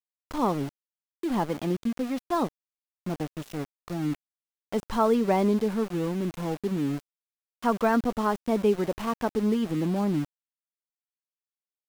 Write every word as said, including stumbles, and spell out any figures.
"Polly, you haven't anything for yourself," Mother Fisher exclaimed, as Polly ran into her room and told the news, how Grandpapa said they were to pack up and leave in the morning.